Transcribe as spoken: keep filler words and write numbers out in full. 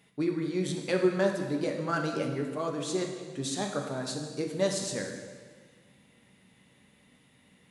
We were using every method to get money, and your father said to sacrifice him if necessary.